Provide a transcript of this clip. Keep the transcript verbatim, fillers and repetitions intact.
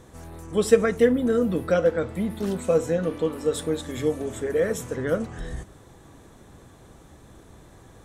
você vai terminando cada capítulo, fazendo todas as coisas que o jogo oferece, tá ligado?